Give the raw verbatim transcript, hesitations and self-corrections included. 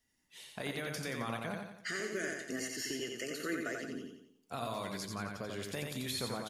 How you doing today, Monica? Hi, Brad. Nice to see you. Thanks for inviting me. Oh, it is my pleasure. Thank you so much